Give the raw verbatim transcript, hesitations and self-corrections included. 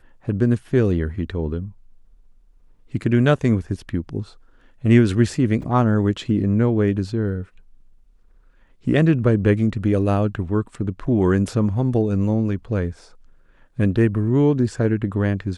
had been a failure, he told him. He could do nothing with his pupils, and he was receiving honor which he in no way deserved. He ended by begging to be allowed to work for the poor in some humble and lonely place, and de Bérulle decided to grant his